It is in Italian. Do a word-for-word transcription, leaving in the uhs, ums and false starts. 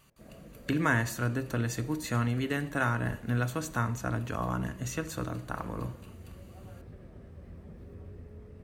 Il maestro, addetto alle esecuzioni, vide entrare nella sua stanza la giovane e si alzò dal tavolo.